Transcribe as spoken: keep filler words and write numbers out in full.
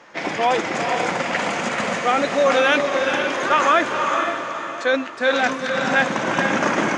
Right, round the corner then, that way, turn, turn left, left.